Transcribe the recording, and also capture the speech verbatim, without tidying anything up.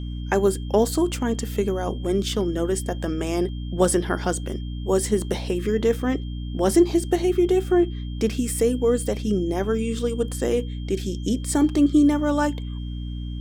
I was also trying to figure out when she'll notice that the man wasn't her husband. Was his behavior different? Wasn't his behavior different? Did he say words that he never usually would say? Did he eat something he never liked?